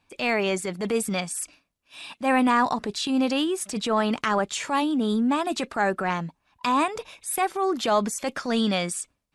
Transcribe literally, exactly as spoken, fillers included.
areas of the business. There are now opportunities to join our trainee manager program and several jobs for cleaners.